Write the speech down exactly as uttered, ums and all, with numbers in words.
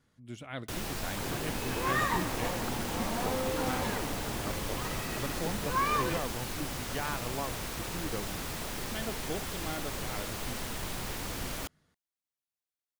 Dus eigenlijk niet het einde. Maar echt dat vond dat is ja, want jarenlang geduurd ook. Nee, dat klopt, maar dat ja, dat is niet.